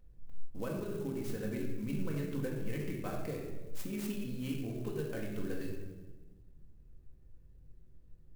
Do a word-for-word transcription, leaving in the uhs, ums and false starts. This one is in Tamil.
ஒன்பது கோடி செலவில் மின்மயத்துடன் இரட்டிப்பாக்க சி சி இ ஏ ஒப்புதல் அளித்துள்ளது.